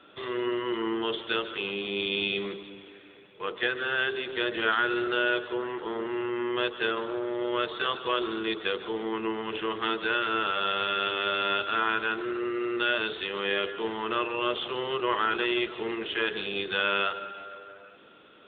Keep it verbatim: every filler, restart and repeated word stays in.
مستقيم وكذلك جعلناكم أمة وسطا لتكونوا شهداء على الناس ويكون الرسول عليكم شهيدا